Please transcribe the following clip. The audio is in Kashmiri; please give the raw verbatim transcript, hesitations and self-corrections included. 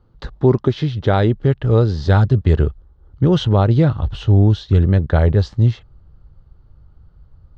تہٕ پُرکشش جایہِ پٮ۪ٹھ ٲس زیادٕ بِرٕ۔ مےٚ اوس واریاہ افسوٗس ییٚلہِ مےٚ گایڈس نِش